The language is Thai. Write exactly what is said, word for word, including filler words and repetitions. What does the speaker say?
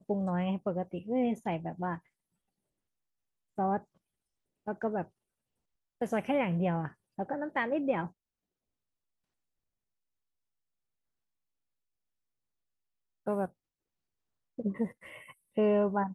ปรุงน้อยไงปกติก็เลยใส่แบบว่าซอสแล้วก็แบบเป็นซอสแค่อย่างเดียวอ่ะแล้วก็น้ำตาลนิดเดียวก็แบบเออมัน